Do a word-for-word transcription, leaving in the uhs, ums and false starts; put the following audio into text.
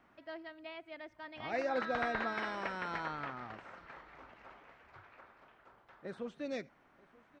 斉藤ひろみです。よろしくお願いします。はい、よろしくお願いします。えそしてね